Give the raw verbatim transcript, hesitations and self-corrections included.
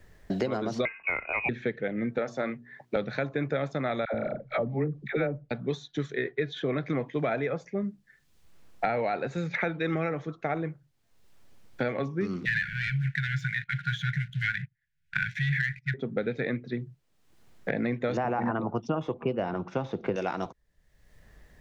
قدمها مثلا. الفكره ان انت مثلا لو دخلت انت مثلا على ابورك كده هتبص تشوف ايه الشغلانات المطلوبه عليه اصلا، او على اساس تحدد ايه المهاره اللي المفروض تتعلم. فاهم قصدي؟ يعني كده مثلا ايه اكتر الشغلات اللي مكتوب عليه. في حاجات كتير بتبقى داتا انتري ان انت لا لا انا ما كنتش اقصد كده، انا ما كنتش اقصد كده لا انا